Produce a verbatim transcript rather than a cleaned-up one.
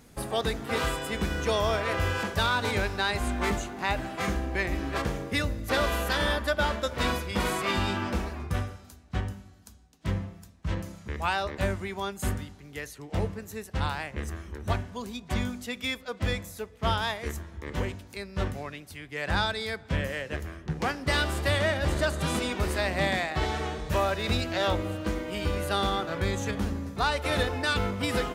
For the kids to enjoy, naughty or nice, which have you been? He'll tell Santa about the things he's seen. While everyone's sleeping, guess who opens his eyes? What will he do to give a big surprise? Wake in the morning to get out of your bed, run downstairs just to see what's ahead. Buddy the elf, he's on a mission. Like it or not, he's a